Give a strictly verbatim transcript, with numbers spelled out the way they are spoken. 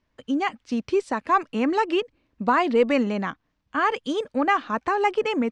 ᱤᱧᱟᱹᱜ ᱪᱤᱴᱷᱤ ᱥᱟᱠᱟᱢ ᱮᱢ ᱞᱟᱹᱜᱤᱫ ᱵᱟᱭ ᱨᱮᱵᱮᱱ ᱞᱮᱱᱟ ᱟᱨ ᱤᱧ ᱚᱱᱟ ᱦᱟᱛᱟᱣ ᱞᱟᱹᱜᱤᱫ ᱮ ᱢᱮᱛᱟᱫᱤᱧᱟ ᱾